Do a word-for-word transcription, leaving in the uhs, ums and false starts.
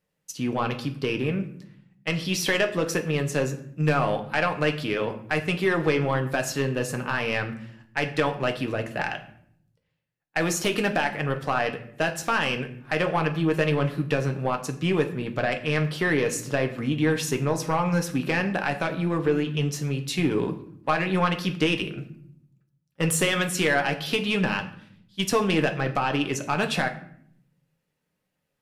Do you want to keep dating? And he straight up looks at me and says, no, I don't like you. I think you're way more invested in this than I am. I don't like you like that. I was taken aback and replied, that's fine. I don't want to be with anyone who doesn't want to be with me, but I am curious. Did I read your signals wrong this weekend? I thought you were really into me too. Why don't you want to keep dating? And Sam and Sierra, I kid you not, he told me that my body is unattractive.